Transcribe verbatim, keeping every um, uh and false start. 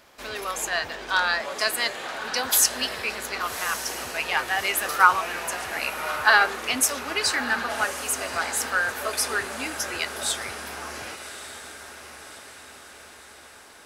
Really well said. Uh, it doesn't, we don't squeak because we don't have to, but yeah, that is a problem in its own right. Um, and so what is your number one piece of advice for folks who are new to the industry?